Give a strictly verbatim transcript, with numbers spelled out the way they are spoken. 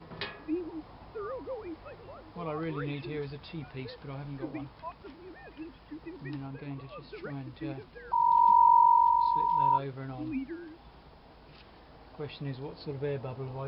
What I really need here is a T-piece, but I haven't got one. And then I'm going to just try and uh, slip that over and on. The question is, what sort of air bubble have I